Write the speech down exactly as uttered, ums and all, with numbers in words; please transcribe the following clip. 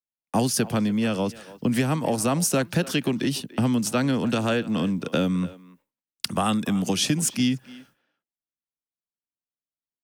Aus der Pandemie heraus. Und wir haben auch Samstag, Patrick und ich, haben uns lange unterhalten und ähm, waren im Roschinski.